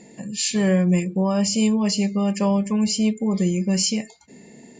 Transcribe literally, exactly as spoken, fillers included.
是美国新墨西哥州中西部的一个县。